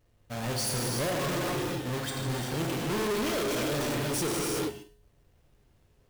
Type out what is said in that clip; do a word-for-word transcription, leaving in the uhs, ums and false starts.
I so then, most people think it really is a legacy.